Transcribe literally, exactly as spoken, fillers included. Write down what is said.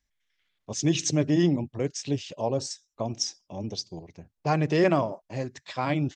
dass nichts mehr ging und plötzlich alles ganz anders wurde. Deine D N A hält kein